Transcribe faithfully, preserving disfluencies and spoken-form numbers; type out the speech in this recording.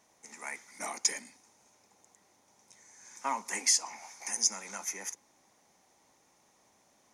Right? No, ten. I don't think so. Ten's not enough. You have to...